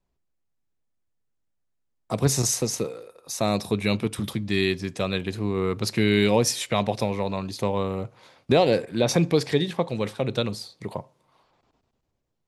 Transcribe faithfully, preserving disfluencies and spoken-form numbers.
Après, ça, ça, ça, ça introduit un peu tout le truc des, des éternels et tout. euh, parce que, en vrai, c'est super important, genre, dans l'histoire. euh. D'ailleurs, la, la scène post-crédit, je crois qu'on voit le frère de Thanos, je crois.